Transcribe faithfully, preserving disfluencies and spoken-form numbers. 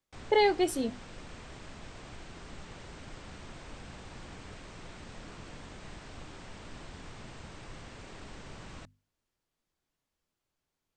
Creo que sí.